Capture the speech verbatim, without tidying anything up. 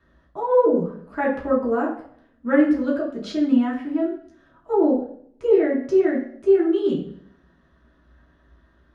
"Oh!" cried poor Gluck, running to look up the chimney after him. "Oh, dear, dear, dear me!"